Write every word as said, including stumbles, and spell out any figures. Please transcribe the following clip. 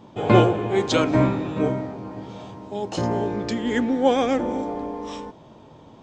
mỗi trần một ôm đi mua